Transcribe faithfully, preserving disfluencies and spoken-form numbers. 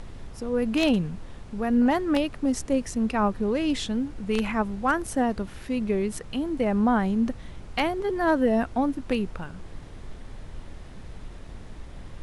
So again, when men make mistakes in calculation, they have one set of figures in their mind and another on the paper.